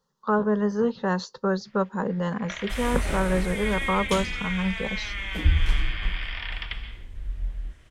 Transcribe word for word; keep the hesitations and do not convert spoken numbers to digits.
قابل ذکر است بازی با پدیده نزدیک است و به‌زودی به غار باز خواهند گشت.